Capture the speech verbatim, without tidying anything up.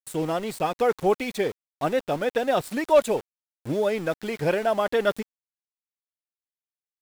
સોનાની સાંકળ ખોટી છે અને તમે તેને અસલી કહો છો? હું અહીં નકલી ઘરેણાં માટે નથી!